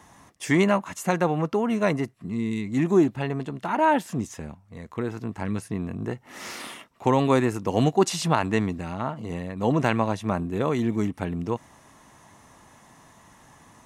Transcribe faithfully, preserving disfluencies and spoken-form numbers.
주인하고 같이 살다 보면 또리가 이제 일구일팔이면 좀 따라할 수는 있어요. 예, 그래서 좀 닮을 수는 있는데 그런 거에 대해서 너무 꽂히시면 안 됩니다. 예, 너무 닮아가시면 안 돼요. 일구일팔 님도.